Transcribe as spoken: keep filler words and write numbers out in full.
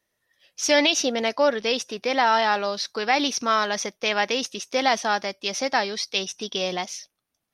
See on esimene kord Eesti teleajaloos, kui välismaalased teevad Eestis telesaadet ja seda just eesti keeles.